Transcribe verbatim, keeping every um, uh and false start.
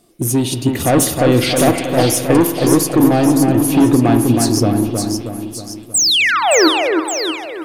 sich die kreisfreie Stadt aus elf Großgemeinden und vier Gemeinden zusammen.